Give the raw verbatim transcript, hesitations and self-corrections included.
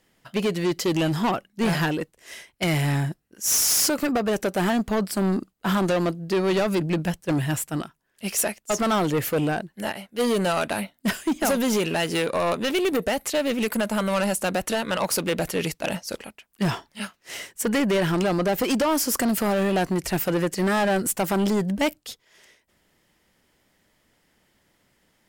Vilket vi tydligen har. Det är ja. härligt. Eh, så kan jag bara berätta att det här är en podd som handlar om att du och jag vill bli bättre med hästarna. Exakt. Att man aldrig är fullärd. Nej, vi är ju nördar. ja. Så vi gillar ju, och vi vill ju bli bättre, vi vill ju kunna ta hand om våra hästar bättre, men också bli bättre ryttare, såklart. Ja. ja. Så det är det det handlar om. Och därför idag så ska ni få höra hur det lät när vi träffade veterinären Staffan Lidbeck.